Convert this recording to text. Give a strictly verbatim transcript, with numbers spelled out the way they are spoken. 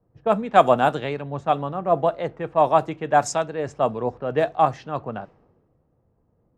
دانشگاه می‌تواند غیر مسلمانان را با اتفاقاتی که در صدر اسلام رخ داده آشنا کند.